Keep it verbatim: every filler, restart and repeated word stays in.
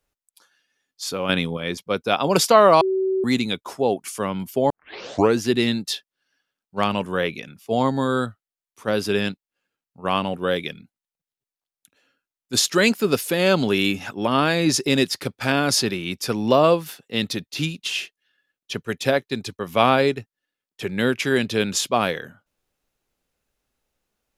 So anyways, but uh, I want to start off reading a quote from former President Ronald Reagan. Former President Ronald Reagan. The strength of the family lies in its capacity to love and to teach, to protect and to provide, to nurture and to inspire.